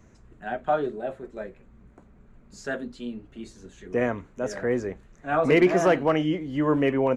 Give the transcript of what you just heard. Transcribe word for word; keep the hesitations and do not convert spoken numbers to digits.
and I probably left with like seventeen pieces of shoe. Damn, that's yeah. crazy. And I was maybe because like, like one of you, you were maybe one